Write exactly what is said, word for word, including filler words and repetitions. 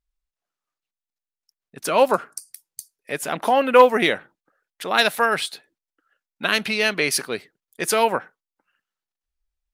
It's over. It's I'm calling it over here. July the first, nine p m basically. It's over.